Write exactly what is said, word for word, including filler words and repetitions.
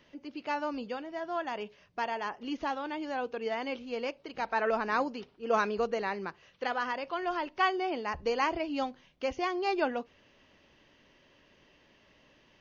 identificado millones de dólares para la Lisa Donahue de la Autoridad de Energía Eléctrica, para los Anaudi y los Amigos del Alma. Trabajaré con los alcaldes en la, de la región, que sean ellos los